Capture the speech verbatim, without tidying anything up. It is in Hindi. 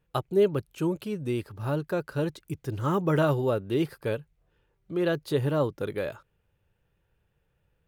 अपने बच्चों की देखभाल का खर्च इतना बढ़ा हुआ देख कर मेरा चेहरा उतर गया।